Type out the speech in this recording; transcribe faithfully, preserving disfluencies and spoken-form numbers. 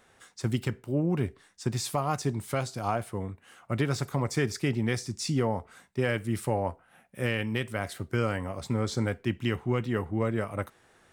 så vi kan bruge det, så det svarer til den første iPhone. Og det, der så kommer til at ske de næste ti år, det er, at vi får øh, netværksforbedringer og sådan noget, sådan at det bliver hurtigere og hurtigere, og der